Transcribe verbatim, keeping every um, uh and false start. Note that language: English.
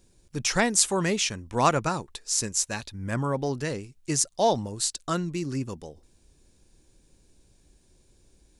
The transformation brought about since that memorable day is almost unbelievable.